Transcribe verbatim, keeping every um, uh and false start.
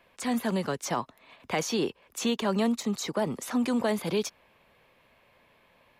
찬성을 거쳐 다시 지경연 춘추관 성균관사를